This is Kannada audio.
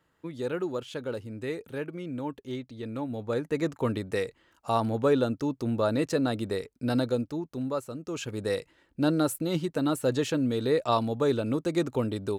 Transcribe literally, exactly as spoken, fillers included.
ಎರಡು ವರ್ಷಗಳ ಹಿಂದೆ ರೆಡ್ಮಿ ನೋಟ್ ಏಟ್ ಎನ್ನೋ ಮೊಬೈಲ್ ತೆಗೆದ್ಕೊಂಡಿದ್ದೆ, ಆ ಮೊಬೈಲಂತೂ ತುಂಬಾನೇ ಚೆನ್ನಾಗಿದೆ, ನನಗಂತೂ ತುಂಬ ಸಂತೋಷವಿದೆ. ನನ್ನ ಸ್ನೇಹಿತನ ಸಜೆಷನ್ ಮೇಲೆ ಆ ಮೊಬೈಲನ್ನು ತೆಗೆದ್ಕೊಂಡಿದ್ದು.